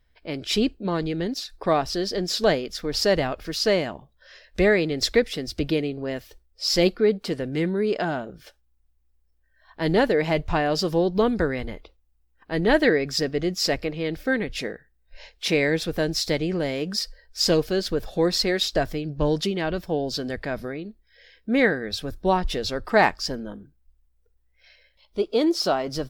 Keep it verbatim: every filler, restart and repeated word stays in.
and cheap monuments, crosses, and slates were set out for sale, bearing inscriptions beginning with "Sacred to the memory of." Another had piles of old lumber in it. Another exhibited second hand furniture, chairs with unsteady legs, sofas with horsehair stuffing bulging out of holes in their covering, mirrors with blotches or cracks in them. The insides of